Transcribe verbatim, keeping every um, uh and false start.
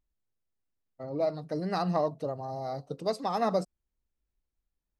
آه، لا ما اتكلمنا عنها اكتر، ما كنت بسمع عنها بس.